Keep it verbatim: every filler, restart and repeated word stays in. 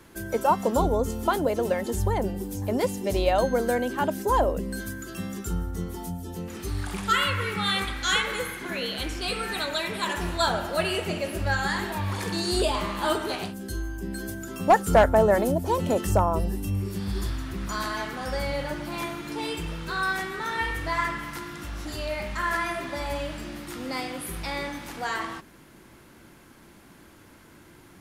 It's Aquamobile's fun way to learn to swim. In this video, we're learning how to float. Hi everyone, I'm Miss Bree, and today we're going to learn how to float. What do you think, Isabella? Yeah, yeah, okay. Let's start by learning the pancake song. I'm a little pancake on my back. Here I lay, nice and flat.